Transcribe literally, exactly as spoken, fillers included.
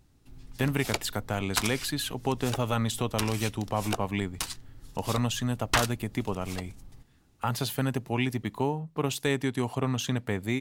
Δεν βρήκα τις κατάλληλες λέξεις, οπότε θα δανειστώ τα λόγια του Παύλου Παυλίδη. Ο χρόνος είναι τα πάντα και τίποτα, λέει. Αν σας φαίνεται πολύ τυπικό, προσθέτει ότι ο χρόνος είναι παιδί